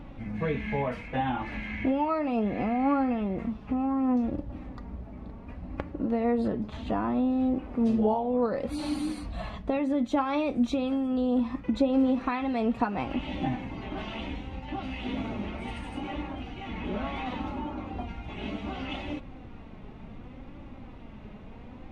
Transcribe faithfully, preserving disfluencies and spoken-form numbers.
Three fourths down. Warning, warning, warning. There's a giant walrus. There's a giant Jamie, Jamie Heineman coming.